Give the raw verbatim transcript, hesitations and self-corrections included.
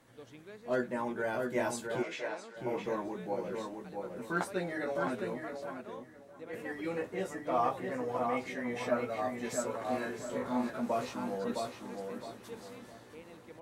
our downdraft gasification motor wood boilers. The first thing you're going to want to do, if your unit isn't off, you're going to want to make sure you shut it off just so it can on the combustion molds.